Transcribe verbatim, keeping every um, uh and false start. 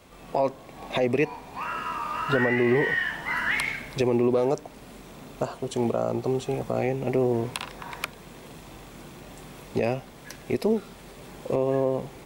old hybrid zaman dulu, zaman dulu banget. Ah, kucing berantem sih, ngapain? Aduh. Ya, itu uh,